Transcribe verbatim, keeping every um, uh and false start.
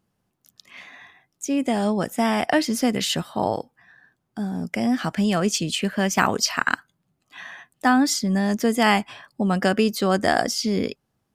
记得我在二十岁的时候，呃，跟好朋友一起去喝下午茶。当时呢，坐在我们隔壁桌的是